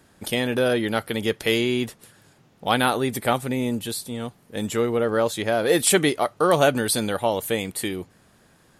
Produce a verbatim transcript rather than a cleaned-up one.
in Canada, you're not going to get paid. Why not leave the company and just, you know, enjoy whatever else you have? It should be, Earl Hebner's in their Hall of Fame, too.